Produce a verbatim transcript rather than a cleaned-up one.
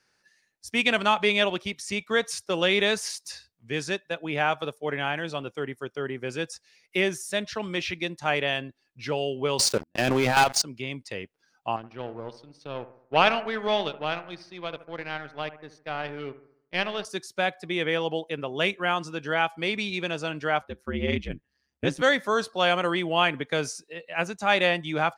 Speaking of not being able to keep secrets, the latest visit that we have for the forty-niners on the thirty for thirty visits is Central Michigan tight end Joel Wilson. And we have some game tape on Joel Wilson. So why don't we roll it? Why don't we see why the forty-niners like this guy who analysts expect to be available in the late rounds of the draft, maybe even as an undrafted free agent. This very first play, I'm going to rewind because as a tight end, you have